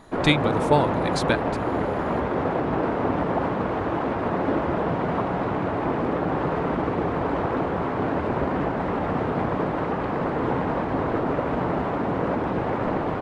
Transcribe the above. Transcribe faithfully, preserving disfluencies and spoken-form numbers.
Seen by the fog, expect.